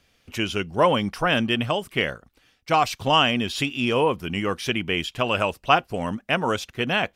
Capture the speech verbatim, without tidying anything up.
which is a growing trend in healthcare. Josh Klein is C E O of the New York City-based telehealth platform Emerist Connect.